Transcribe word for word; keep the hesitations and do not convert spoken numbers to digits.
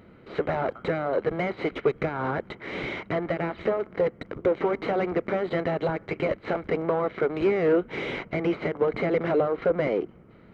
about uh, the message we got, and that I felt that before telling the president I'd like to get something more from you. And he said, well, tell him hello for me.